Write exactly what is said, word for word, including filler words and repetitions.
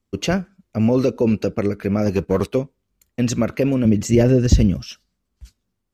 Dutxar, amb molt de compte per la cremada que porto, ens marquem una migdiada de senyors.